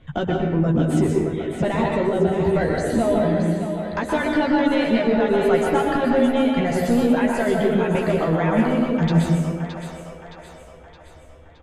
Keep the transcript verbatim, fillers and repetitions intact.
other people love me too. But I had to love me first. So I started covering it, and everybody was like, stop covering it. And as soon as I started doing my makeup around it, I just